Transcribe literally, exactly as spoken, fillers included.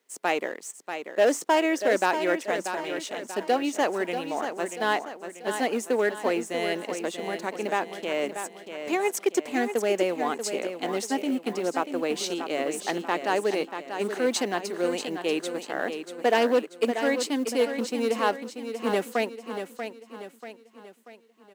spiders. Spiders. Those spiders Those were about spiders your transformation. About so don't use that word so anymore. That let's word not anymore. let's, let's not use the word poison, especially when we're talking about kids. Parents get to parent the way they want to, and there's nothing he can do about the way she is. And in fact, I would encourage him not to really engage with her, but I would encourage him to continue to have, you know, frank, you know, frank, you know, frank, you know, frank.